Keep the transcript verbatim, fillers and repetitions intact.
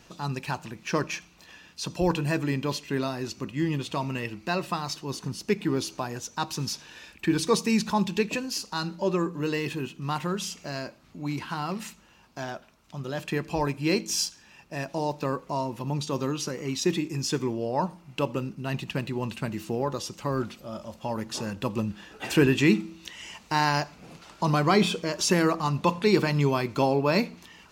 and the Catholic Church. Support in heavily industrialised but unionist-dominated Belfast was conspicuous by its absence. To discuss these contradictions and other related matters, uh, we have, uh, on the left here, Pádraig Yates, uh, author of, amongst others, A, A City in Civil War, Dublin nineteen twenty-one to twenty-four. That's the third uh, of Pádraig's uh, Dublin trilogy. Uh, on my right, uh, Sarah Ann Buckley of N U I Galway.